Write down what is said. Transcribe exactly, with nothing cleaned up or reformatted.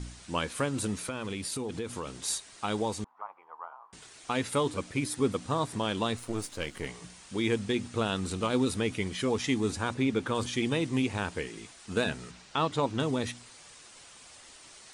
My friends and family saw a difference. I wasn't dragging around. I felt at peace with the path my life was taking. We had big plans and I was making sure she was happy because she made me happy. Then, out of nowhere,